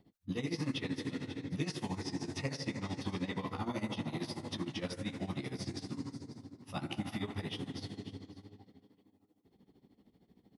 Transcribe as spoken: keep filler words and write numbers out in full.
Ladies and gentlemen, this voice is a test signal to enable our engineers to adjust the audio system. Thank you for your patience.